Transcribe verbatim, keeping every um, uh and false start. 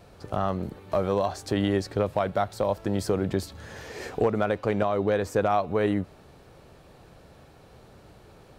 Um, over the last two years, because I've played back so often, you sort of just automatically know where to set up, where you